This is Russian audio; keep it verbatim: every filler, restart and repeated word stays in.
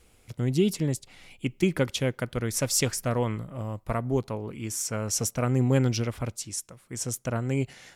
деятельность, и ты, как человек, который со всех сторон э, поработал, и со, со стороны менеджеров артистов, и со стороны